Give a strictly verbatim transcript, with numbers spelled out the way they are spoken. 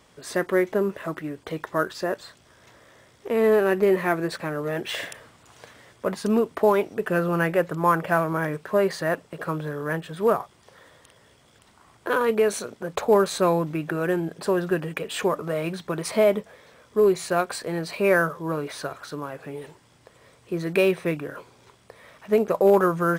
separate them, help you take apart sets. And I didn't have this kind of wrench. But it's a moot point because when I get the Mon Calamari playset, it comes with a wrench as well. I guess the torso would be good, and it's always good to get short legs, but his head really sucks, and his hair really sucks, in my opinion. He's a gay figure. I think the older version